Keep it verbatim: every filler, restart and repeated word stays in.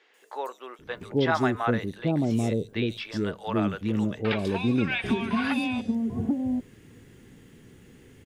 Cordul pentru Cordul cea mai mare lecție, cea mai mare de igienă orală din lume. Orală din lume.